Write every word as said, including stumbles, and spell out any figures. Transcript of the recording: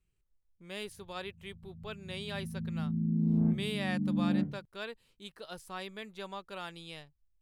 में इस बारी ट्रिप उप्पर नेईं आई सकनां। में ऐतबारै तक्कर इक असाइनमैंट जमा करानी ऐ।